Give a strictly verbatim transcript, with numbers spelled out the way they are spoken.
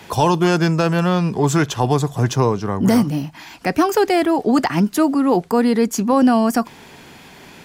걸어둬야 된다면은 옷을 접어서 걸쳐주라고요? 네네. 그러니까 평소대로 옷 안쪽으로 옷걸이를 집어넣어서